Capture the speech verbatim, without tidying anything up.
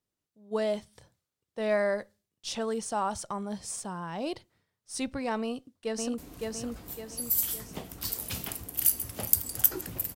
with their chili sauce on the side. Super yummy. Give some, give some, give some, give some.